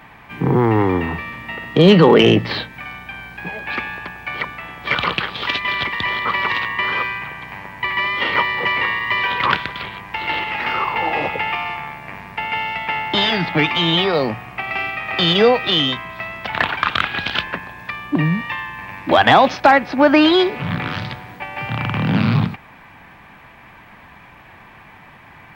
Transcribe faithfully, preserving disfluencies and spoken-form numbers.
Hmm. Eagle eats. E is for eel. Eel eats. What else starts with E?